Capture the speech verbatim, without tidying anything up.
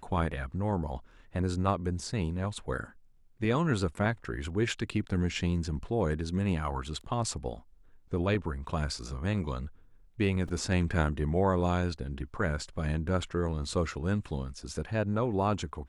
quite abnormal and has not been seen elsewhere. The owners of factories wish to keep their machines employed as many hours as possible, the laboring classes of England being at the same time demoralized and depressed by industrial and social influences that had no logical